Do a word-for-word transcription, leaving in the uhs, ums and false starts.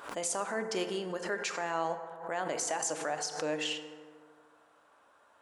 They saw her digging with her trowel round a sassafras bush.